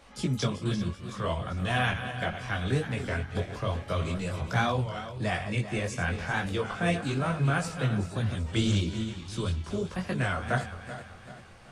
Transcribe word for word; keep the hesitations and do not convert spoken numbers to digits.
คิมจองอึนครองอำนาจกับทางเลือกในการปกครองเกาหลีเหนือของเขาและนิตยสารไทม์ยกให้อีลอนมัสก์เป็นบุคคลแห่งปีส่วนผู้พัฒนารัฐ